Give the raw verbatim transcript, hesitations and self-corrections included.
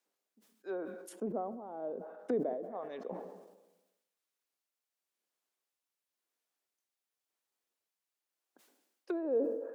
呃四川话对白唱那种。对。